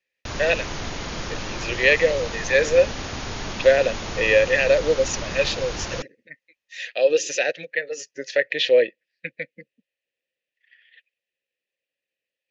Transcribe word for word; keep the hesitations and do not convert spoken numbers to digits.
فعلا الزجاجة والإزازة فعلا هي ليها رقبة بس ملهاش راس. أو بس ساعات ممكن الراس تتفك شوية.